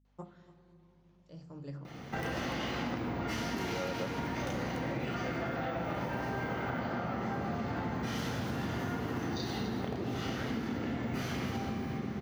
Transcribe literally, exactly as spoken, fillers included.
Es complejo. Sí, la verdad.